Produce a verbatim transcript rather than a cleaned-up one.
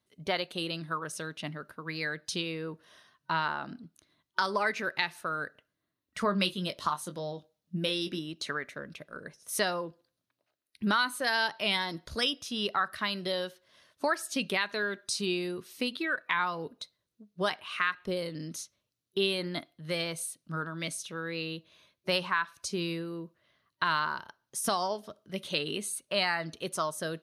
dedicating her research and her career to um, a larger effort toward making it possible maybe to return to Earth. So Massa and Pleiete are kind of forced together to figure out what happened in this murder mystery. They have to uh, solve the case, and it's also